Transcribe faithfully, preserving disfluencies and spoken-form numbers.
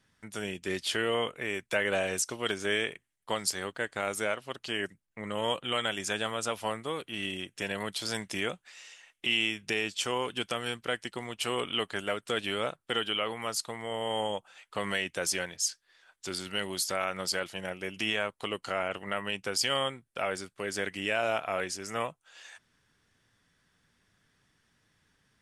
Anthony, de hecho, eh, te agradezco por ese consejo que acabas de dar porque uno lo analiza ya más a fondo y tiene mucho sentido. Y de hecho, yo también practico mucho lo que es la autoayuda, pero yo lo hago más como con meditaciones. Entonces me gusta, no sé, al final del día colocar una meditación, a veces puede ser guiada, a veces no.